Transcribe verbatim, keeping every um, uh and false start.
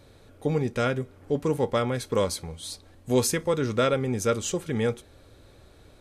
comunitário ou Provopar mais próximos. Você pode ajudar a amenizar o sofrimento